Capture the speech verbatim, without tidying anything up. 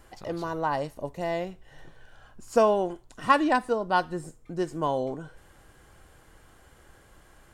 awesome. in my life, okay? So, how do y'all feel about this this mold?